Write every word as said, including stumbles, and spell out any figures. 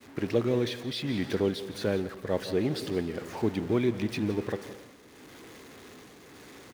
Предлагалось усилить роль специальных прав заимствования в ходе более длительного процесса.